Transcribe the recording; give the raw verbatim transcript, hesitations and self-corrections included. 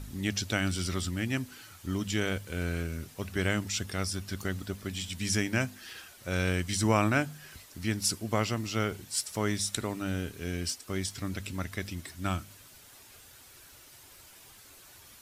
nie czytają ze zrozumieniem. Ludzie odbierają przekazy tylko, jakby to powiedzieć, wizyjne, wizualne, więc uważam, że z twojej strony, z twojej strony taki marketing na